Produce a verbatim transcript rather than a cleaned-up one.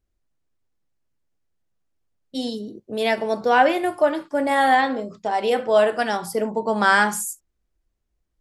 Y mira, como todavía no conozco nada, me gustaría poder conocer un poco más